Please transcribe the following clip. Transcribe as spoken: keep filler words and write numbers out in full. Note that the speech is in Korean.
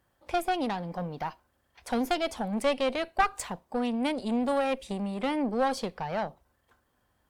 태생이라는 겁니다. 전 세계 정제계를 꽉 잡고 있는 인도의 비밀은 무엇일까요?